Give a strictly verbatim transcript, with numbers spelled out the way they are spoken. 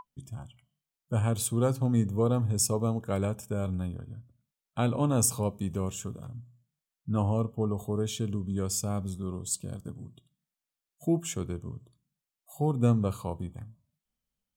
بیتر. به هر صورت امیدوارم حسابم غلط در نیاید. الان از خواب بیدار شدم. نهار پلو خورش لوبیا سبز درست کرده بود. خوب شده بود. خوردم و خوابیدم.